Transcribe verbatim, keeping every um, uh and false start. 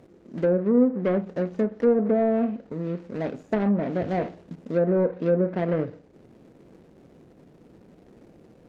the roof, there's a circle there with like sun like that, right? Yellow, yellow color.